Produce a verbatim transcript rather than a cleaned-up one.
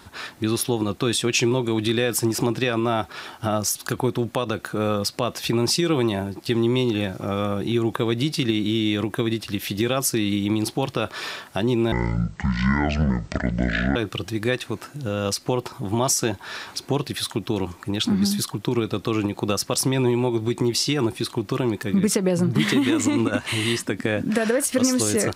безусловно. То есть очень много уделяется, несмотря на какой-то упадок, спад финансирования, тем не менее и руководители, и руководители федерации, и Минспорта, они на энтузиазме продолжают продвигать вот, спорт в массы, спорт и физкультуру. Конечно, угу. без физкультуры это тоже никуда. Спортсменами могут быть не все, но физкультурами, как быть обязан. Быть обязан, да. Есть такая Да, давайте вернемся